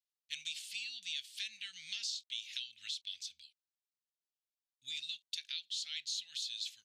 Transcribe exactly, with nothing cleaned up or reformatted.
and we feel the offender must be held responsible. We look to outside sources for